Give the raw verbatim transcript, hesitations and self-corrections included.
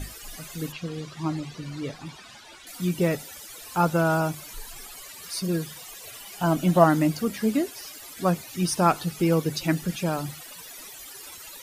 like literally a time of the year. You get other sort of um, environmental triggers, like you start to feel the temperature